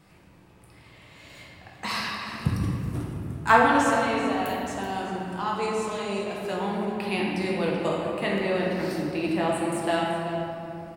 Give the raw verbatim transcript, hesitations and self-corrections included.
I want to say that um, obviously a film can't do what a book can do in terms of details and stuff.